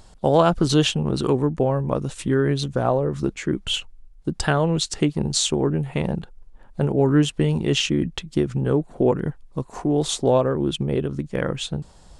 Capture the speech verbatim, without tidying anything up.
All opposition was overborne by the furious valor of the troops. The town was taken sword in hand, and orders being issued to give no quarter, a cruel slaughter was made of the garrison.